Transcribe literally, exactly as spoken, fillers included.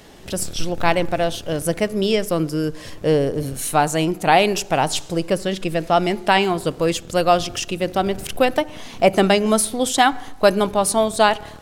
para se deslocarem para as, as academias, onde uh, fazem treinos, para as explicações que eventualmente tenham, os apoios pedagógicos que eventualmente frequentem. É também uma solução, quando não possam usar